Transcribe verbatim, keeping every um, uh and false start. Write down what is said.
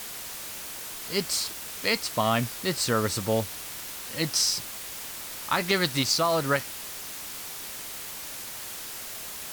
It's, it's fine. It's serviceable. It's, I give it the solid rec...